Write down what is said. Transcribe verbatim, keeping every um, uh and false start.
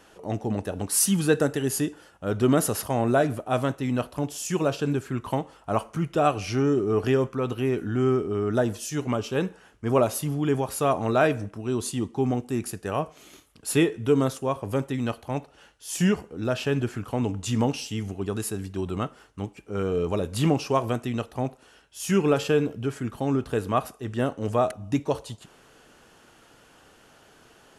en commentaire. Donc si vous êtes intéressé, euh, demain ça sera en live à vingt et une heures trente sur la chaîne de Fulcran. Alors plus tard je euh, réuploaderai le euh, live sur ma chaîne. Mais voilà, si vous voulez voir ça en live, vous pourrez aussi euh, commenter, et cetera. C'est demain soir, vingt et une heures trente, sur la chaîne de Fulcran. Donc dimanche, si vous regardez cette vidéo demain. Donc euh, voilà, dimanche soir, vingt et une heures trente, sur la chaîne de Fulcran, le treize mars, eh bien on va décortiquer